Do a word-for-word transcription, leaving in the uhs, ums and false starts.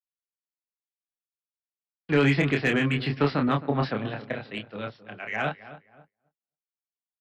Luego dicen que se ven bien chistosos, ¿no? Cómo se ven las caras ahí todas alargadas.